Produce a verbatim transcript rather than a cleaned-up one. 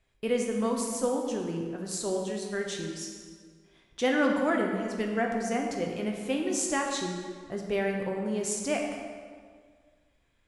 It is the most soldierly of a soldier's virtues. General Gordon has been represented in a famous statue as bearing only a stick.